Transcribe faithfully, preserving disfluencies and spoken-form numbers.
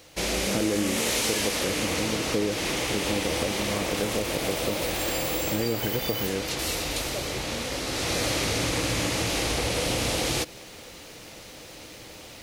حلل التربة بتاعتنا الملوخية رزق مضغط مع تجازة فرصة. أيوة حاجات وحاجات.